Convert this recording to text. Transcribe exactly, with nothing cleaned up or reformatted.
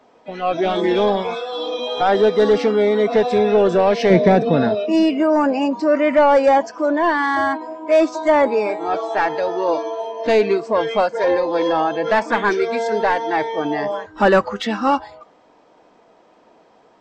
اونا بیان بیرون بعضی دلشون به اینه که تو این روزه ها شرکت کنن. بیرون اینطوری رعایت کنن بهتره. صده و خیلی فاصله و اینا دست همگیشون درد نکنه. حالا کوچه ها